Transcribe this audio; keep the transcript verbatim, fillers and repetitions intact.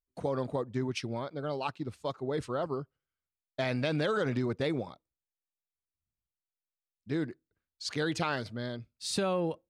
quote unquote, do what you want. And they're going to lock you the fuck away forever. And then they're going to do what they want. Dude, scary times, man. So